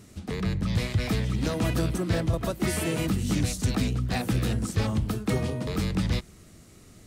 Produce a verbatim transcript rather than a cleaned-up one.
No, I don't remember, but they say we used to be Africans long ago.